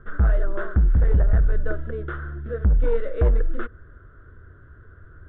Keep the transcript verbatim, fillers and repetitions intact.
Ga je hand, velen hebben dat niet. Ze verkeren in de knie.